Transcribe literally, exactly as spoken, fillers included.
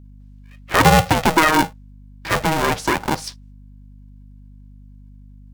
How do you think about capping life cycles?